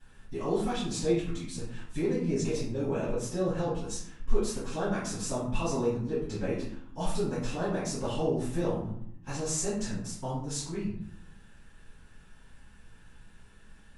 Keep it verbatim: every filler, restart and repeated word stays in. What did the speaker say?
The old-fashioned stage producer, feeling he is getting nowhere but still helpless, puts the climax of some puzzling lip debate, often the climax of the whole film, as a sentence on the screen.